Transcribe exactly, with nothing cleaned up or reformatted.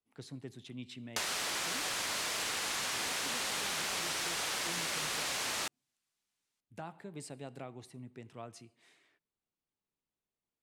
că sunteți ucenicii mei. Dacă veți avea dragoste unii pentru alții,